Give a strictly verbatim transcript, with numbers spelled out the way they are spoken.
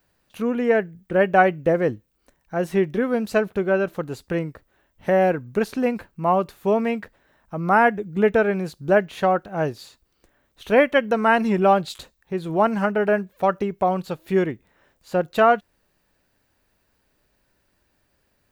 truly a red-eyed devil, as he drew himself together for the spring, hair bristling, mouth foaming, a mad glitter in his bloodshot eyes. Straight at the man he launched his one hundred forty pounds of fury, surcharged